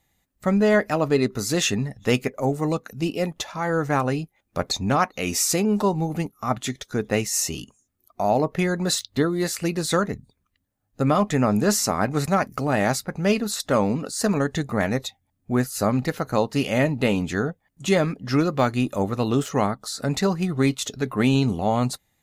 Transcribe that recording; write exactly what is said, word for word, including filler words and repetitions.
From their elevated position they could overlook the entire valley, but not a single moving object could they see. All appeared mysteriously deserted. The mountain on this side was not glass, but made of stone similar to granite. With some difficulty and danger Jim drew the buggy over the loose rocks until he reached the green lawns.